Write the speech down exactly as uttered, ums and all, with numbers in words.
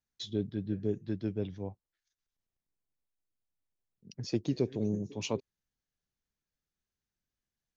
de, de, de, be- de, de belles voix. C'est qui, toi, ton, ton chanteur?